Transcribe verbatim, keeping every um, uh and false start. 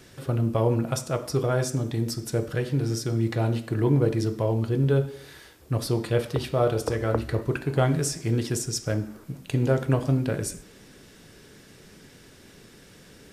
von einem Baum einen Ast abzureißen und den zu zerbrechen. Das ist irgendwie gar nicht gelungen, weil diese Baumrinde noch so kräftig war, dass der gar nicht kaputt gegangen ist. Ähnlich ist es beim Kinderknochen. Da ist